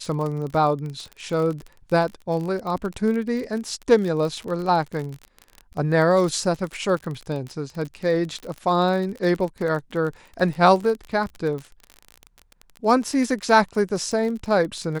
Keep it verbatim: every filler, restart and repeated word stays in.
among the Bowdens showed that only opportunity and stimulus were lacking. A narrow set of circumstances had caged a fine, able character and held it captive. One sees exactly the same types in a